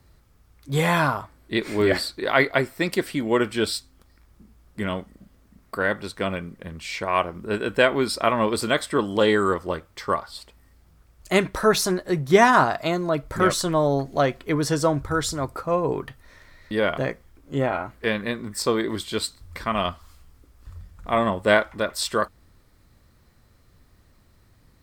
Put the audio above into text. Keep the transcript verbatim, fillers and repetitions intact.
Yeah. It was, yeah. I, I think if he would have just, you know, grabbed his gun and, and shot him, that, that was, I don't know, it was an extra layer of, like, trust. And person, yeah, and, like, personal, yep. like, it was his own personal code. Yeah. That, yeah. And, and so it was just kind of, I don't know, that, that struck